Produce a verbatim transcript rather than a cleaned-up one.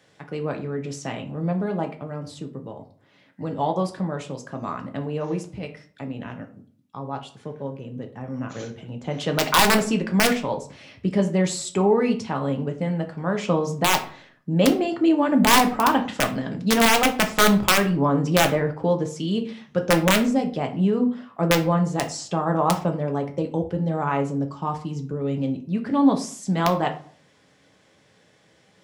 Exactly what you were just saying. Remember, like around Super Bowl, when all those commercials come on, and we always pick, I mean, I don't, I'll watch the football game, but I'm not really paying attention. Like, I want to see the commercials because there's storytelling within the commercials that may make me want to buy a product from them. You know, I like the fun party ones. Yeah, they're cool to see, but the ones that get you are the ones that start off and they're like, they open their eyes and the coffee's brewing and you can almost smell that